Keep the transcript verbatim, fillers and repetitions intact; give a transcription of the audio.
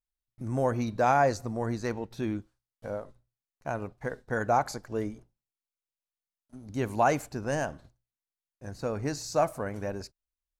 the more he dies, the more he's able to uh, kind of par- paradoxically give life to them. And so his suffering that is